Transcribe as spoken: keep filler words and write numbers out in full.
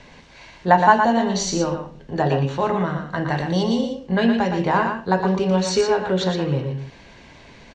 La falta d'emissió de l'informe en termini no impedirà la continuació del procediment.